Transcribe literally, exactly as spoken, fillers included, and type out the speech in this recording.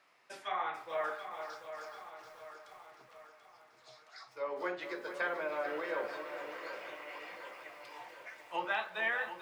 Fine, Clark. So when'd you get the tenement on wheels? Oh, that there?